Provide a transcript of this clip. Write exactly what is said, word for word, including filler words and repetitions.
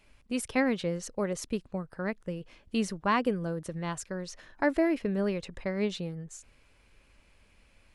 These carriages, or to speak more correctly, these wagon loads of maskers, are very familiar to Parisians.